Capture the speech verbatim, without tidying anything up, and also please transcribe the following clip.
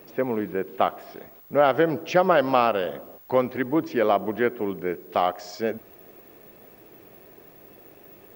sistemului de taxe. Noi avem cea mai mare contribuție la bugetul de taxe.